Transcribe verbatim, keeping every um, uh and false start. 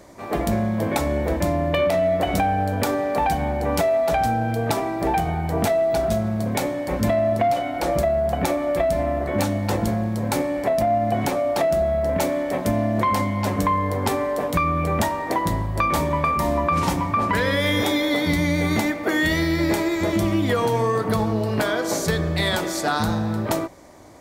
Baby, you're gonna sit inside